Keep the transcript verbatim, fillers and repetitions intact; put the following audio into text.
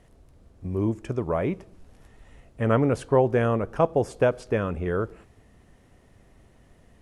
move to the right. And I'm going to scroll down a couple steps down here.